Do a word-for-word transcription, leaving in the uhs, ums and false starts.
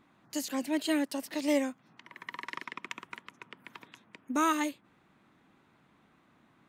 Subscribe to my channel. Talk to you guys later. Bye.